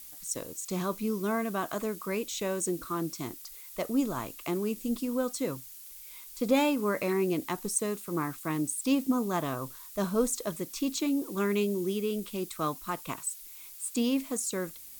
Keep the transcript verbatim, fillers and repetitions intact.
episodes to help you learn about other great shows and content that we like, and we think you will too. Today, we're airing an episode from our friend Steve Miletto, the host of the Teaching, Learning, Leading K twelve podcast. Steve has served